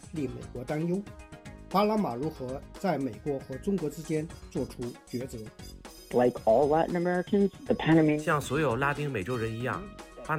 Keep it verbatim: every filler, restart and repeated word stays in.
令美国担忧。巴拿马如何在美国和中国之间做出抉择？ Like all Latin Americans, the Panamanian 像所有拉丁美洲人一样，巴